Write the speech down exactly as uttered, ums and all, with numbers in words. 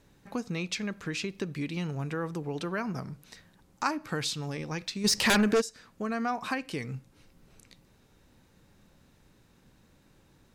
with nature and appreciate the beauty and wonder of the world around them. I personally like to use cannabis when I'm out hiking.